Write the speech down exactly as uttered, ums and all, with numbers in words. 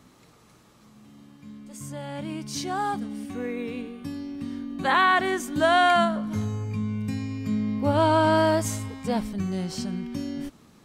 To set each other free, that is love. What's the definition